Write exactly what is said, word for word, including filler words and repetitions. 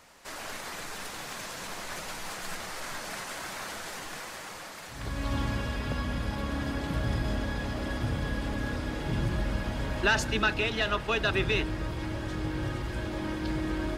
Lástima que ella no pueda vivir.